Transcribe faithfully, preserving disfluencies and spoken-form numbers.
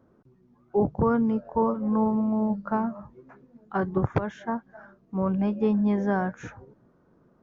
uko ni ko n'umwuka adufasha mu ntege nke zacu